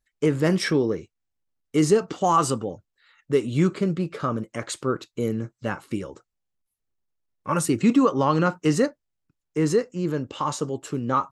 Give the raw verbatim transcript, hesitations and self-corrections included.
eventually, is it plausible that you can become an expert in that field? Honestly, if you do it long enough, is it, is it even possible to not